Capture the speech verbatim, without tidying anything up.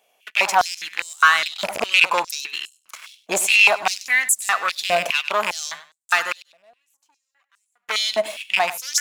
by telling people I'm a political baby. You see, my parents met working on Capitol Hill by the time I was two. I've been in my first